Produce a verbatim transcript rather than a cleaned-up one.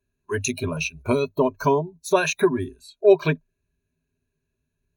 reticulation perth dot com slash careers or click